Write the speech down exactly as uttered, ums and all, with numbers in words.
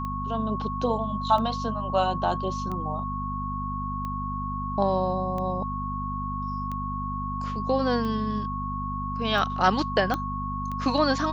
그러면 보통 밤에 쓰는 거야? 낮에 쓰는 거야? 어, 그거는 그냥 아무 때나? 그거는 상